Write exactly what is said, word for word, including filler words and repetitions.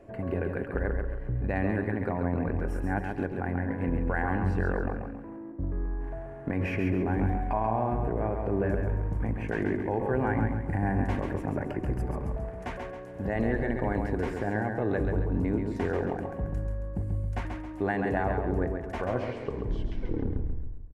can get a good grip. Then you're going to go in with the Snatch lip liner in brown zero one. Make sure you line all throughout the lip. Make sure you overline and focus on that cupid spot. Then you're going to go into the center of the lip with nude zero one. Blend it out with brush.